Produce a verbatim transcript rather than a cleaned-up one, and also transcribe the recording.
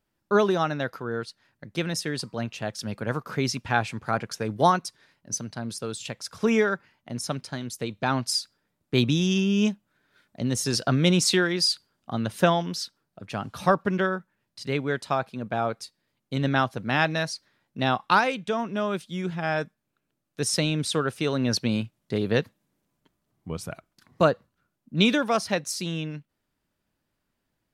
early on in their careers are given a series of blank checks to make whatever crazy passion projects they want. And sometimes those checks clear and sometimes they bounce, baby. And this is a mini series on the films of John Carpenter. Today we're talking about In the Mouth of Madness. Now, I don't know if you had the same sort of feeling as me, David. What's that? But neither of us had seen